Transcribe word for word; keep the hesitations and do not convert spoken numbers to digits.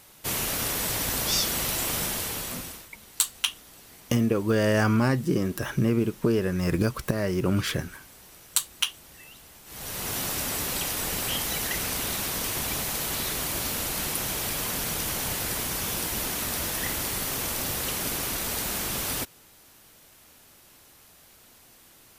Endogoya ya magenta n'ebirikwera neruga kutayaayira omushana.